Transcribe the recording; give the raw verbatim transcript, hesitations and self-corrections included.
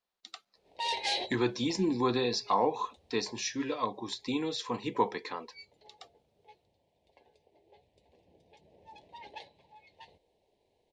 Über diesen wurde es auch dessen Schüler Augustinus von Hippo bekannt.